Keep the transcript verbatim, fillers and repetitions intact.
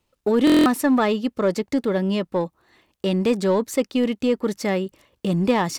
ഒരു മാസം വൈകി പ്രൊജക്റ്റ് തുടങ്ങിയപ്പോ എൻറെ ജോബ് സെക്യൂരിറ്റിയെക്കുറിച്ചായി എൻറെ ആശങ്ക.